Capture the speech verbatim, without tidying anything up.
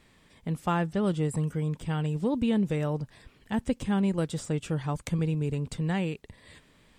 and five villages in Greene County will be unveiled at the County Legislature Health Committee meeting tonight.